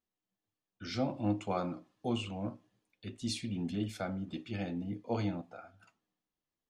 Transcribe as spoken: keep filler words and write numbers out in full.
Jean-Antoine Hozouin est issu d'une vieille famille des Pyrénées orientales.